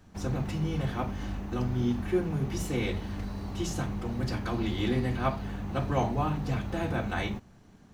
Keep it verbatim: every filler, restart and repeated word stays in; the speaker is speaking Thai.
สำหรับที่นี่นะครับเรามีเครื่องมือพิเศษที่สั่งตรงมาจากเกาหลีเลยนะครับรับรองว่าอยากได้แบบไหน